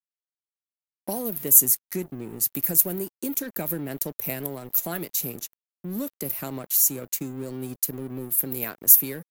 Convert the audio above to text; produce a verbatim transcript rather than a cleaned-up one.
All of this is good news because when the Intergovernmental Panel on Climate Change looked at how much C O two we'll need to remove from the atmosphere,